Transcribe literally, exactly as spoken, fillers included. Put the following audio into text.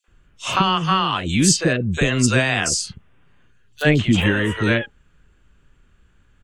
Ha ha, you said Ben's ass. Thank you, Jerry, for that